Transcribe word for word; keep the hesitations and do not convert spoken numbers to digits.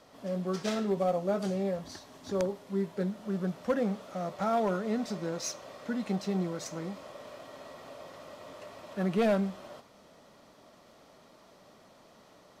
and we're down to about eleven amps. So we've been we've been putting uh, power into this pretty continuously. And again,